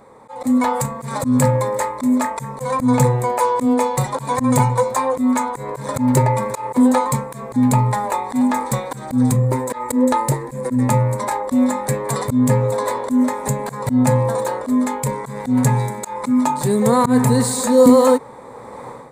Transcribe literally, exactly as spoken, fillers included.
جمعت الشوق